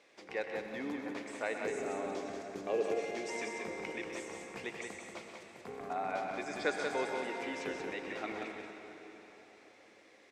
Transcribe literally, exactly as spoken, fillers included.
Get a new exciting sound out of a few simple clicks. clicks. Uh, this is just supposed to be a teaser to make you hungry.